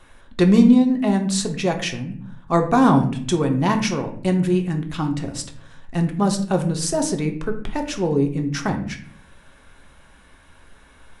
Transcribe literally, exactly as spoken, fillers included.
Dominion and subjection are bound to a natural envy and contest, and must of necessity perpetually entrench